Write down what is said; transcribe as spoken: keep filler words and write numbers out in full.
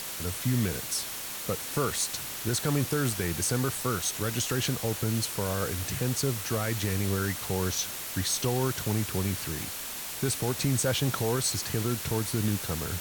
in a few minutes. But first, this coming Thursday, December first, registration opens for our intensive Dry January course, Restore twenty twenty-three. This fourteen-session course is tailored towards the newcomer,